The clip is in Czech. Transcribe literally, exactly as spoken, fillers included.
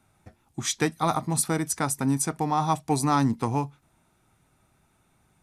Už teď ale atmosférická stanice pomáhá v poznání toho,